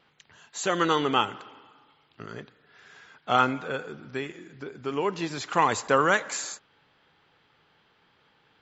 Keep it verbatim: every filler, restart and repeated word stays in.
Sermon on the Mount. Right? And uh, the, the, the Lord Jesus Christ directs